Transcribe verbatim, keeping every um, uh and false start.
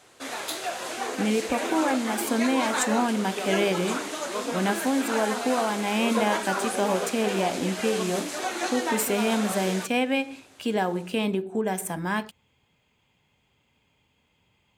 Nilipokuwa ninasomea chuoni Makerere, wanafunzi walikuwa wanaenda katika hoteli ya Imperial huku sehemu za Entebbe kila wikendi kula samaki.